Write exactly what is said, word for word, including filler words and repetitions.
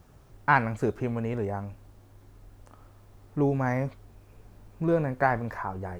อ่านหนังสือพิมพ์วันนี้หรือยังรู้ไหมเรื่องนั้นกลายเป็นข่าวใหญ่